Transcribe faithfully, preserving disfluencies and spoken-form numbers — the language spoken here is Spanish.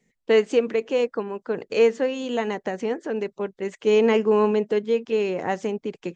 Entonces siempre quedé como con eso y la natación son deportes que en algún momento llegué a sentir que